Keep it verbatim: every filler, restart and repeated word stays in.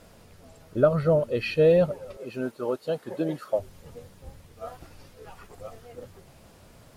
L'argent est cher et je ne te retiens que deux mille francs.